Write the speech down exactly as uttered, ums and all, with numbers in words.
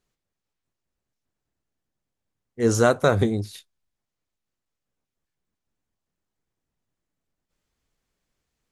Exatamente.